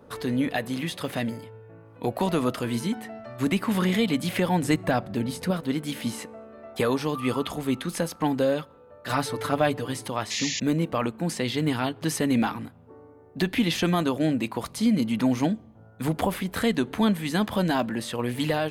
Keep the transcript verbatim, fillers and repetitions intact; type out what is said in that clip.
appartenu à d'illustres familles. Au cours de votre visite, vous découvrirez les différentes étapes de l'histoire de l'édifice, qui a aujourd'hui retrouvé toute sa splendeur grâce au travail de restauration mené par le Conseil général de Seine-et-Marne. Depuis les chemins de ronde des Courtines et du donjon, vous profiterez de points de vue imprenables sur le village